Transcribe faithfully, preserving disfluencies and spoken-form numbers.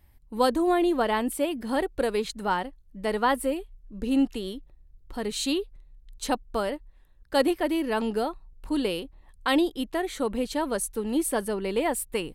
वधू आणि वरांचे घर प्रवेशद्वार, दरवाजे, भिंती, फरशी, छप्पर कधीकधी रंग, फुले आणि इतर शोभेच्या वस्तूंनी सजवलेले असते.